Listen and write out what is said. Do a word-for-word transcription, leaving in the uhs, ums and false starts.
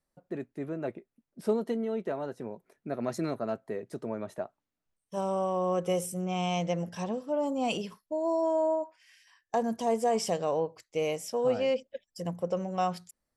ってるっていう分だけ、その点においてはまだしもなんかマシなのかなってちょっと思いました。そうですね。でもカリフォルニア違法あの滞在者が多くて、そうはい。いう人たちの子供が普通